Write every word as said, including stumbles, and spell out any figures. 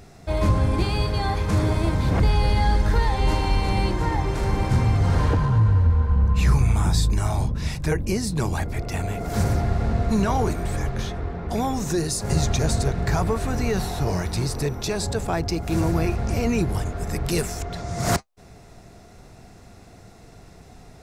You must know, there is no epidemic, no infection. All this is just a cover for the authorities to justify taking away anyone with a gift.